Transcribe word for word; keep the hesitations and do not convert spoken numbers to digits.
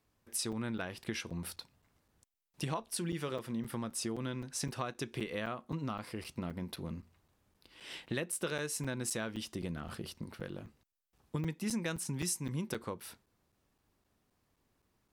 Informationen leicht geschrumpft. Die Hauptzulieferer von Informationen sind heute P R- und Nachrichtenagenturen. Letztere sind eine sehr wichtige Nachrichtenquelle. Und mit diesem ganzen Wissen im Hinterkopf